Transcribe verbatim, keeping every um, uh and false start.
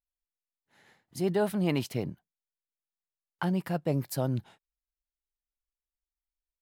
»Sie dürfen hier nicht hin.« Annika Bengtsson